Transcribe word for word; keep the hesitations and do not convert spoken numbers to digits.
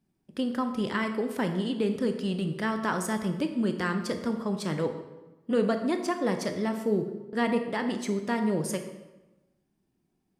King Kong thì ai cũng phải nghĩ đến thời kỳ đỉnh cao tạo ra thành tích mười tám trận thông không trả độ. Nổi bật nhất chắc là trận La Phù, gà địch đã bị chú ta nhổ sạch.